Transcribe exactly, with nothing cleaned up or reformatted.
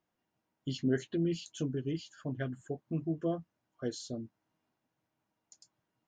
Ich möchte mich zum Bericht von Herrn Voggenhuber äußern.